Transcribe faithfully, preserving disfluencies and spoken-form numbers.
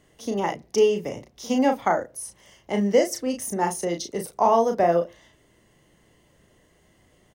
looking at David, King of Hearts, and this week's message is all about